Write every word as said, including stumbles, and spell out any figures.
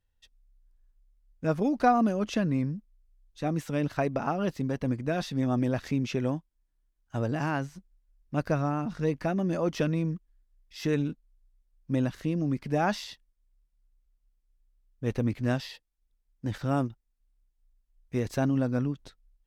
ועברו כמה מאות שנים, שעם ישראל חי בארץ עם בית המקדש ועם המלכים שלו, אבל אז, מה קרה אחרי כמה מאות שנים של מלכים ומקדש? בית המקדש נחרב, ויצאנו לגלות.